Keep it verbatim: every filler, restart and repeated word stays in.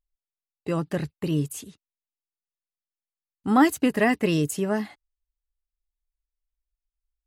Петр Третий. Мать Петра Третьего